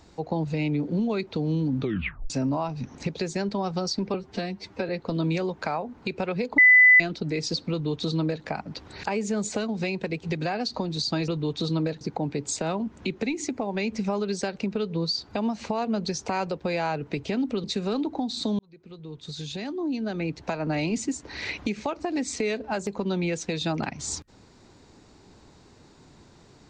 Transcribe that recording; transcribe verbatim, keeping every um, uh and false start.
O convênio cento e oitenta e um de dois mil e dezenove representa um avanço importante para a economia local e para o reconhecimento desses produtos no mercado. A isenção vem para equilibrar as condições dos produtos no mercado de competição e, principalmente, valorizar quem produz. É uma forma do Estado apoiar o pequeno produtor, ativando o consumo de produtos genuinamente paranaenses e fortalecer as economias regionais.